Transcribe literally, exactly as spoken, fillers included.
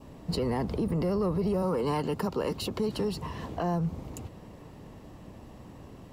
And I even did a little video and added a couple of extra pictures. Um,